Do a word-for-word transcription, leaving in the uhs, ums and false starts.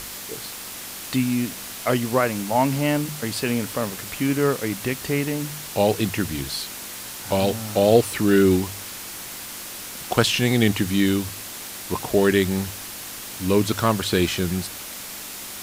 Yes. Do you are you writing longhand? Are you sitting in front of a computer? Are you dictating? All interviews, all ah. all through questioning an interview, recording loads of conversations.